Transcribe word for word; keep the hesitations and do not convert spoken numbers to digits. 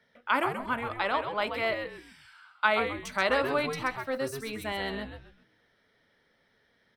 I don't, I don't want to. I don't, I don't like, like it. it. I, I try to avoid tech for this reason.